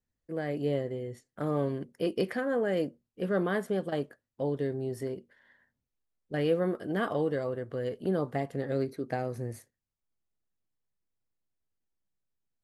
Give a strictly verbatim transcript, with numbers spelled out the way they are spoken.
Like, yeah, it is. Um, it, it kind of like it reminds me of like older music. Like it rem not older, older, but you know, back in the early two thousands.